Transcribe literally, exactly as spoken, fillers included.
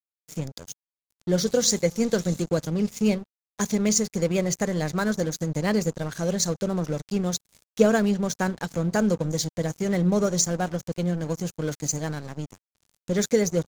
setecientos. Los otros setecientos veinticuatro mil cien hace meses que debían estar en las manos de los centenares de trabajadores autónomos lorquinos que ahora mismo están afrontando con desesperación el modo de salvar los pequeños negocios con los que se ganan la vida. Pero es que desde